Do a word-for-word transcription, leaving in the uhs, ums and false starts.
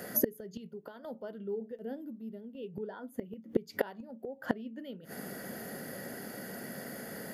से सजी दुकानों पर लोग रंग बिरंगे गुलाल सहित पिचकारियों को खरीदने में